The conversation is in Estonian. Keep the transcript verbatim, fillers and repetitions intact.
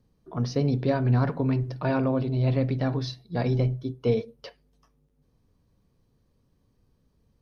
On seni peamine argument ajalooline järjepidevus ja identiteet.